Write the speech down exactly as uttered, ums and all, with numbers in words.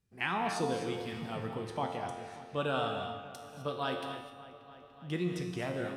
now so that we can uh, record this podcast. But uh, but like getting together